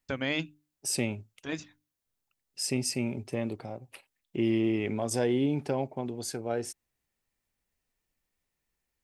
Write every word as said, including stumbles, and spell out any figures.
também, Sim, entende? sim, sim, entendo, cara. E, mas aí, então, quando você vai